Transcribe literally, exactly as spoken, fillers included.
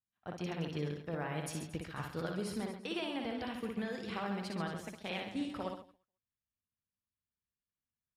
Og det har mediet Variety bekræftet. Og hvis man ikke er en af dem, der har fulgt med i How I Met Your Mother, så kan jeg lige kort